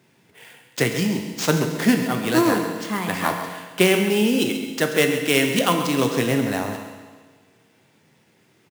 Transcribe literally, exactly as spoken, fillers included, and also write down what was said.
จะยิ่งสนุกขึ้นเอางี้แล้วกันนะครับเกมนี้จะเป็นเกมที่เอาจริงเราเคยเล่นมาแล้ว